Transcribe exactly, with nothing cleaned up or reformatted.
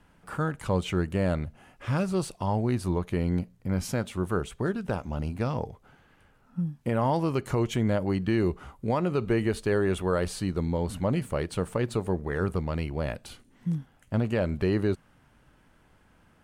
Current culture, again, has us always looking, in a sense, reverse. Where did that money go? Hmm. In all of the coaching that we do, one of the biggest areas where I see the most money fights are fights over where the money went. Hmm. And again, Dave is